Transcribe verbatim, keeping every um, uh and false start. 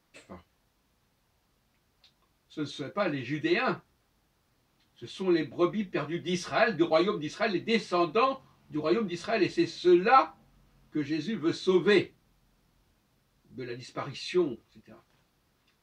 Ce ne sont pas les Judéens, ce sont les brebis perdues d'Israël, du royaume d'Israël, les descendants du royaume d'Israël. Et c'est ceux-là que Jésus veut sauver de la disparition, et cetera.